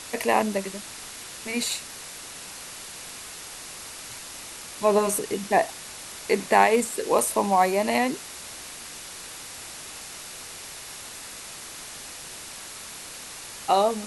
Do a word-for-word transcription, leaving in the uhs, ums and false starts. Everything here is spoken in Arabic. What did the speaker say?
اكل عندك ده. ماشي. خلاص انت انت عايز وصفة معينة يعني؟ اه